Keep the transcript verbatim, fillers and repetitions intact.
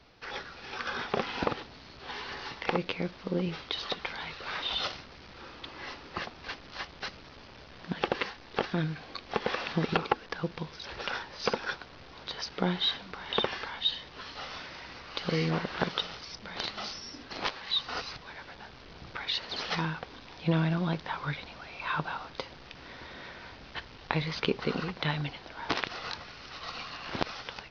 Very carefully, just a dry brush. Like um, what you do with opals, I guess. Just brush and brush and brush till your brushes, brushes, brushes, whatever that brushes. Yeah, you know, I don't like that word anyway. How about, I just keep thinking diamond in the rough.